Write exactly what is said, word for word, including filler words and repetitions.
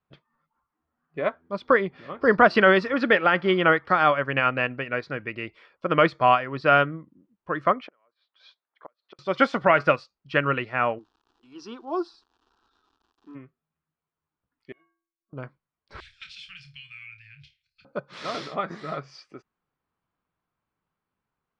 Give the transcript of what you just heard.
Yeah, that's pretty nice. pretty impressive. You know, it was, it was a bit laggy. You know, it cut out every now and then, but you know, it's no biggie. For the most part, it was um pretty functional. I was just, just, I was just surprised at generally how easy it was. Mm. Yeah. No. No, nice. That's, that's